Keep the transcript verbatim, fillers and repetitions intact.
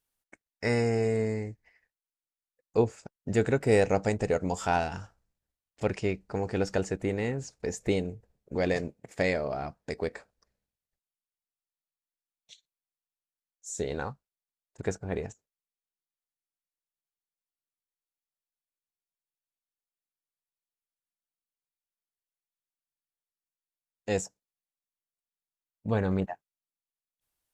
Eh, uf, yo creo que ropa interior mojada, porque como que los calcetines, pues, tin, huelen feo a pecueca. Sí, ¿no? ¿Tú qué escogerías? Eso. Bueno, mira.